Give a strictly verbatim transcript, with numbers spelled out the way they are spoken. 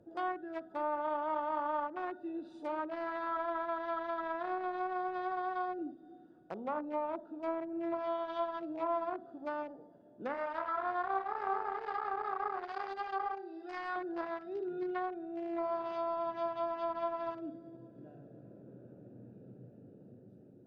قد قامت الصلاة الله أكبر الله أكبر لا إله إلا الله